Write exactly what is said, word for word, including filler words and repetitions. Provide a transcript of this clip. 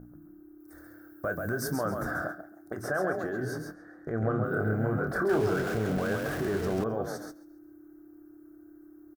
But this month, it's sandwiches, and one of the, one of the tools that it came with is a little